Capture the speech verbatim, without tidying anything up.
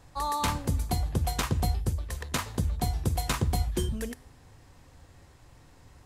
mình